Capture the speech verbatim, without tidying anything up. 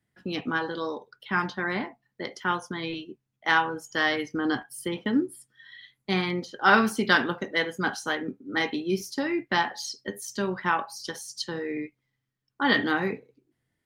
looking at my little counter app that tells me hours, days, minutes, seconds. And I obviously don't look at that as much as I maybe used to, but it still helps just to, I don't know,